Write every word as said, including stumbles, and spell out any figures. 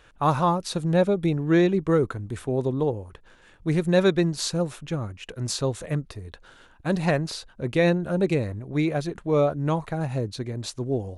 Our hearts have never been really broken before the Lord. We have never been self-judged and self-emptied, and hence, again and again, we as it were knock our heads against the wall.